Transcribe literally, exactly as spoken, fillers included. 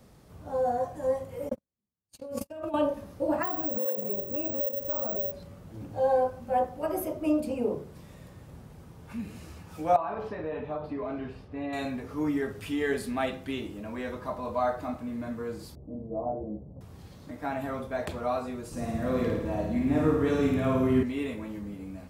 uh, uh, to someone who hasn't lived it. We've lived some of it. Uh, but what does it mean to you? Well, I would say that it helps you understand who your peers might be. You know, we have a couple of our company members in the audience. It kind of heralds back to what Ozzy was saying earlier, that you never really know who you're meeting when you're meeting them.